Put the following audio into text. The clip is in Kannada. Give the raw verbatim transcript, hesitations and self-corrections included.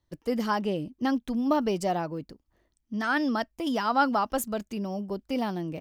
ಬರ್ತಿದ್ಹಾಗೆ ನಂಗ್ ತುಂಬಾ ಬೇಜಾರಾಗೋಯ್ತು. ನಾನ್ ಮತ್ತೆ ಯಾವಾಗ್ ವಾಪಸ್ ಬರ್ತೀನೋ ಗೊತ್ತಿಲ್ಲ ನಂಗೆ.